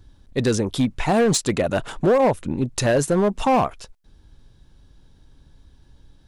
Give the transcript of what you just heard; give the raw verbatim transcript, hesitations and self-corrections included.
It doesn't keep parents together. More often, it tears them apart.